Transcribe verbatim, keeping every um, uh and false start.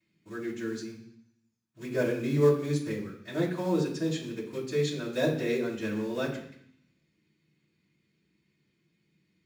over New Jersey. We got a New York newspaper, and I called his attention to the quotation of that day on General Electric.